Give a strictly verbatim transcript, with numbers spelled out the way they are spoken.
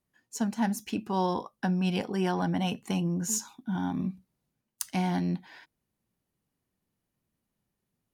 sometimes people immediately eliminate things. Um, and